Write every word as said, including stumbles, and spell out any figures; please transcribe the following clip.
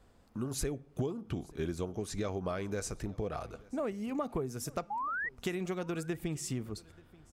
Não sei o quanto eles vão conseguir arrumar ainda essa temporada. Não, e uma coisa, você tá querendo jogadores defensivos.